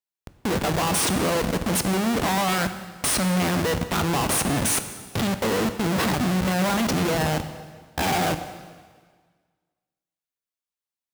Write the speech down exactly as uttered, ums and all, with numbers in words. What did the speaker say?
with a lost world, because we are surrounded by lostness. People who have no idea of